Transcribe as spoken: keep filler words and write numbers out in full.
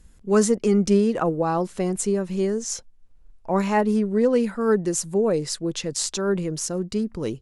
Was it indeed a wild fancy of his? Or had he really heard this voice which had stirred him so deeply?